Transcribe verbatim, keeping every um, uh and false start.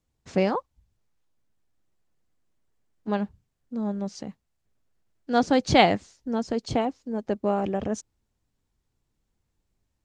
¿Feo? Bueno, no, no sé. No soy chef, no soy chef, no te puedo dar la respuesta.